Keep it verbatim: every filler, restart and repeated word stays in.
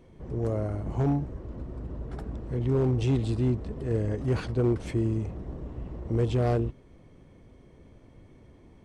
وهم اليوم جيل جديد يخدم في مجال